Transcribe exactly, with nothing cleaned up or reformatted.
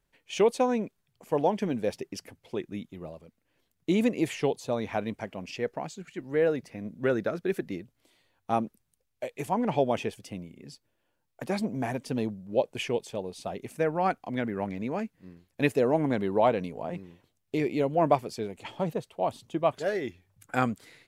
Short selling for a long-term investor is completely irrelevant. Even if short selling had an impact on share prices, which it rarely tend, rarely does, but if it did, um, if I'm going to hold my shares for ten years, it doesn't matter to me what the short sellers say. If they're right, I'm going to be wrong anyway. Mm. And if they're wrong, I'm going to be right anyway. Mm. You know, Warren Buffett says, okay, hey, that's twice, two bucks. Hey. Um,